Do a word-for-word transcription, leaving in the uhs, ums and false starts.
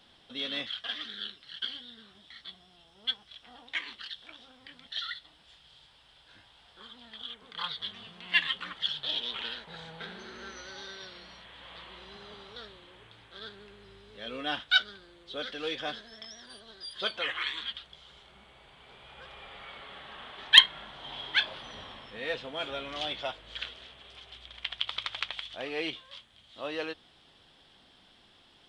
Viene. Ya, Luna, suéltelo, hija. Suéltalo. Eso, muérdalo nomás, hija. Ahí, ahí. No, ya le...